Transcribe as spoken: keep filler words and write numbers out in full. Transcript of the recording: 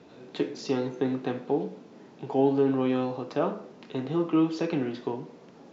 Chek Sian Tng Temple Golden Royal Hotel and Hillgrove Secondary School